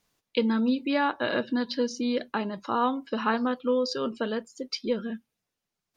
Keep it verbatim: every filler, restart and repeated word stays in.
In Namibia eröffnete sie eine Farm für heimatlose und verletzte Tiere.